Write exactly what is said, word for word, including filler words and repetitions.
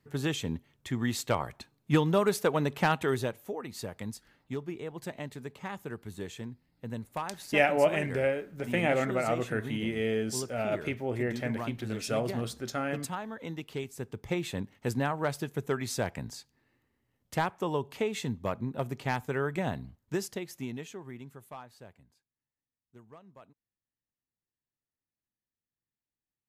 position to restart. You'll notice that when the counter is at forty seconds, you'll be able to enter the catheter position, and then five seconds Yeah, well, later, and the, the, the thing I learned about Albuquerque is uh, people here to tend to keep to themselves again. most of the time. The timer indicates that the patient has now rested for thirty seconds. Tap the location button of the catheter again. This takes the initial reading for five seconds. The run button